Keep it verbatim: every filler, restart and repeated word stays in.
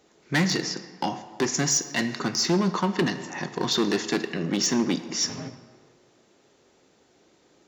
Measures of business and consumer confidence have also lifted in recent weeks.